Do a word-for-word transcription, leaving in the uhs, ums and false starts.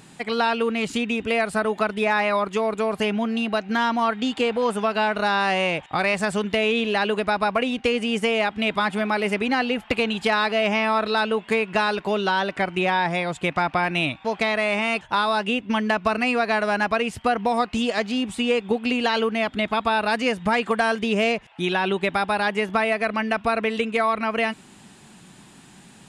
लालू ने CD player शुरू कर दिया है और जोर जोर से मुन्नी बदनाम और डीके बोस वगाड़ रहा है। और ऐसा सुनते ही लालू के पापा बड़ी तेजी से अपने पांचवें माले से बिना लिफ्ट के नीचे आ गए हैं और लालू के गाल को लाल कर दिया है उसके पापा ने। वो कह रहे हैं आवा गीत मंडप पर नहीं वगाड़वाना, पर इस पर बहुत ही अजीब सी एक गुगली लालू ने अपने पापा राजेश भाई को डाल दी है कि लालू के पापा राजेश भाई अगर मंडप पर बिल्डिंग के और नवरे